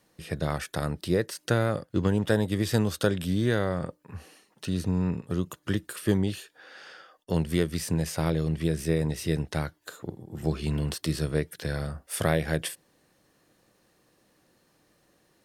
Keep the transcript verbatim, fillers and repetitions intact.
da stand. Jetzt äh, übernimmt eine gewisse Nostalgie äh, diesen Rückblick für mich. Und wir wissen es alle und wir sehen es jeden Tag, wohin uns dieser Weg der Freiheit